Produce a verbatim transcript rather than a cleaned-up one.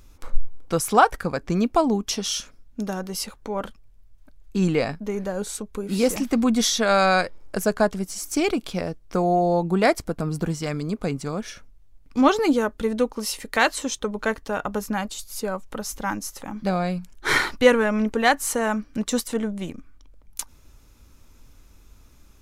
то сладкого ты не получишь. Да, до сих пор. Или доедаю супы все. Если ты будешь э, закатывать истерики, то гулять потом с друзьями не пойдешь. Можно я приведу классификацию, чтобы как-то обозначить себя в пространстве? Давай. Первая манипуляция на чувстве любви.